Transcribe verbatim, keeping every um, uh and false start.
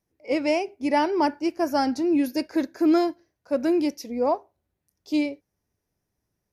eve giren maddi kazancın yüzde kırkını kadın getiriyor ki